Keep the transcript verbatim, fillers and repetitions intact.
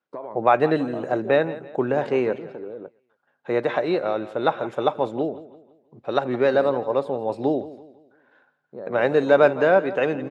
طبعًا، وبعدين ال وعايز أقول لك الألبان كلّها إنها مصرية خير. خلي بالك. هي دي حقيقة، الفلاح الفلاح مظلوم، الفلاح بيبيع لبن يعني وخلاص وهو مظلوم، مع يعني إن اللبن ده بيتعمل